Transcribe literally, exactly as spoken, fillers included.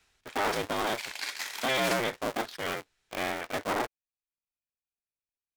y todo eso. Pero mi explotación, eh, recuerdo